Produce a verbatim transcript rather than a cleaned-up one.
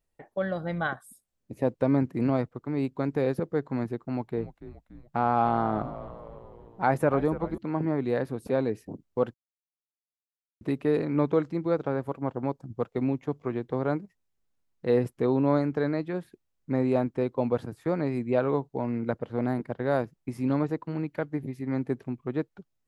con los demás. Exactamente, y no, después que me di cuenta de eso, pues comencé como que a, a desarrollar un poquito más mis habilidades sociales, porque que no todo el tiempo voy a trabajar de forma remota, porque muchos proyectos grandes, este, uno entra en ellos mediante conversaciones y diálogos con las personas encargadas, y si no me sé comunicar, difícilmente entro a un proyecto.